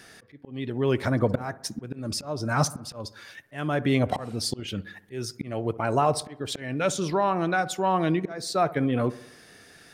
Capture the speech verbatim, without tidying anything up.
People need to really kind of go back to within themselves and ask themselves, am I being a part of the solution? Is, you know, with my loudspeaker saying, this is wrong and that's wrong and you guys suck, and, you know,